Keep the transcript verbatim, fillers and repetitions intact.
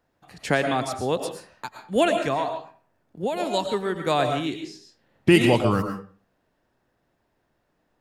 Trademark Sports. What a guy. What a locker room guy he is. Big locker room.